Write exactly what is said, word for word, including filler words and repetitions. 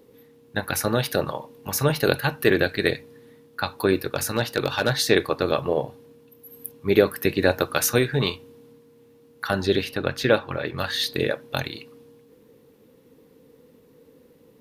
なんかその人の、もうその人が立ってるだけでかっこいいとか、その人が話してることがもう魅力的だとか、そういうふうに感じる人がちらほらいまして、やっぱり